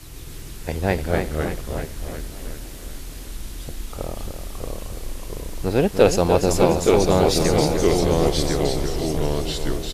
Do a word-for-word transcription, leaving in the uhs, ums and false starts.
はいはいはいはいはい。そっか。それやったらさ、またさ、相談してよ。相談してよ。相談してよ。